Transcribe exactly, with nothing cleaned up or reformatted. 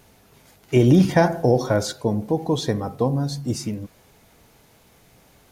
Elija hojas con pocos hematomas y sin manchas.